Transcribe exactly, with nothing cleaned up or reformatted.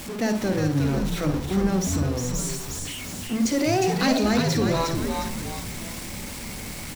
from Uno Souls. And today I'd like to walk